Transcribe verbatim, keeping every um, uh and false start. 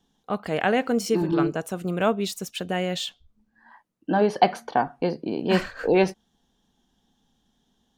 Okej, okay, ale jak on dzisiaj mhm. wygląda? Co w nim robisz? Co sprzedajesz? No jest ekstra. Jest, jest, jest